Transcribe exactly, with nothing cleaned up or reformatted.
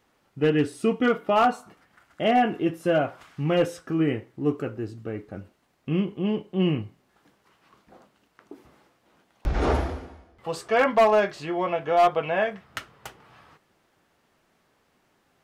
that is super fast, and it's a mess clean. Look at this bacon. Mm-mm-mm. For scrambled eggs, you want to grab an egg.